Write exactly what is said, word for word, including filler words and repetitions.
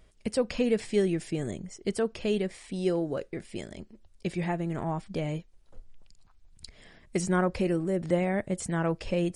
It's okay to feel your feelings. It's okay to feel what you're feeling. If you're having an off day, it's not okay to live there. It's not okay